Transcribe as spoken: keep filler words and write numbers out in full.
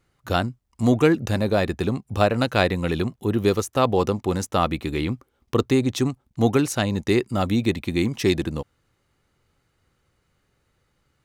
ഖാൻ മുഗൾ ധനകാര്യത്തിലും ഭരണകാര്യങ്ങളിലും ഒരു വ്യവസ്ഥാബോധം പുനഃസ്ഥാപിക്കുകയും പ്രത്യേകിച്ചും മുഗൾ സൈന്യത്തെ നവീകരിക്കുകയും ചെയ്തിരുന്നു.